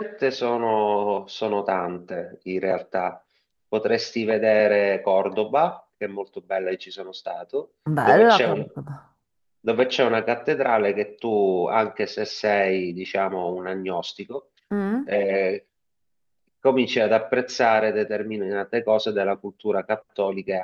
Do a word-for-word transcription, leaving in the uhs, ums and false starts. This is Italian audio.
Sono, sono tante in realtà. Potresti vedere Cordoba, che è molto bella e ci sono stato, dove Bella c'è un- Cordoba. dove c'è una cattedrale che tu, anche se sei, diciamo, un agnostico, Mm? eh, cominci ad apprezzare determinate cose della cultura cattolica